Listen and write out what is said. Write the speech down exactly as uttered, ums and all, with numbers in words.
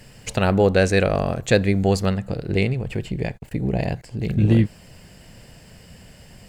mostanában oda ezért a Chadwick Bosemannek a Léni, vagy hogy hívják a figuráját? Léni. Liv.